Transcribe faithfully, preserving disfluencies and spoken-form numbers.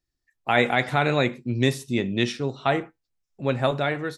I I kind of like missed the initial hype when Helldivers